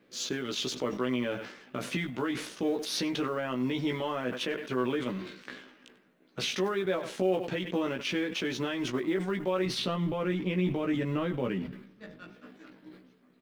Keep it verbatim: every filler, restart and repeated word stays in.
service just by bringing a, a few brief thoughts centered around Nehemiah chapter eleven. A story about four people in a church whose names were everybody, somebody, anybody, and nobody.